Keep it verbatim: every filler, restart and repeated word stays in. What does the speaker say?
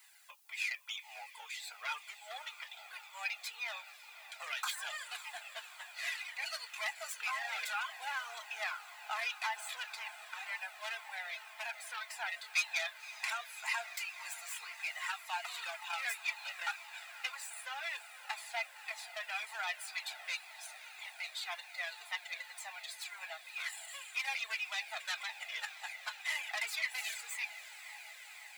But we should be more cautious around. Good morning, Minnie. Good morning to you. All right, so. You're a little breathless behind you, John. Well, yeah. I, I slipped in. I don't know what I'm wearing, but I'm so excited to be here. How how deep was the sleep in? How far did you go past you know, your limit? It was so effect, an override switch had been, had been shut down at the factory, and then someone just threw it up here. You know, you when you wake up that much. And as you're finished listening.